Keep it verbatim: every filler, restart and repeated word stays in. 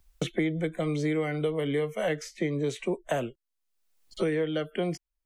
speed becomes zero and the value of x changes to L. So your left hand